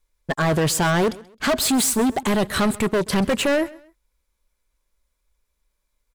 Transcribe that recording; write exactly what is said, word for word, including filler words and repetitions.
on either side helps you sleep at a comfortable temperature.